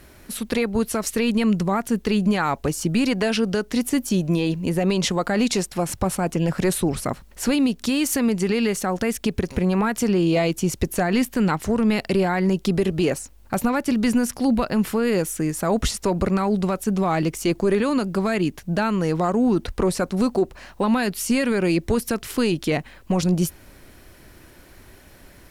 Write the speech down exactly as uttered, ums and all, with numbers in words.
Суд требуется в среднем двадцать три дня, а по Сибири даже до тридцати дней из-за меньшего количества спасательных ресурсов. Своими кейсами делились алтайские предприниматели и ай ти-специалисты на форуме «Реальный кибербез». Основатель бизнес-клуба эм эф эс и сообщества Барнаул двадцать два Алексей Куриленок говорит, данные воруют, просят выкуп, ломают серверы и постят фейки. Можно действительно